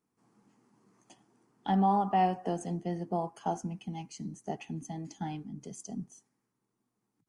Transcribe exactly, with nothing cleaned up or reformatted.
I'm all about those invisible cosmic connections that transcend time and distance.